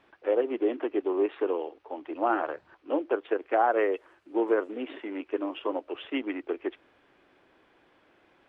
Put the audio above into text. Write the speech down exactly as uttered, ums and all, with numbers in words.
era evidente che dovessero continuare, non per cercare governissimi che non sono possibili, perché